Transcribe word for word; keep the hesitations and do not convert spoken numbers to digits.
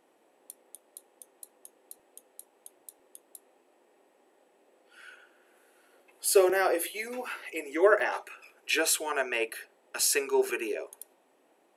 So now if you, in your app, just want to make a single video,